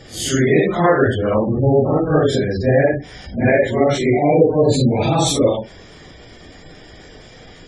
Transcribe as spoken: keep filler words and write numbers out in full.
Street in Cartersville, before one person is dead, the next rush the other person to the hospital.